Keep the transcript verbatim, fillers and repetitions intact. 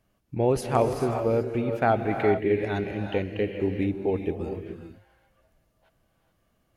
Most houses were prefabricated and intended to be portable.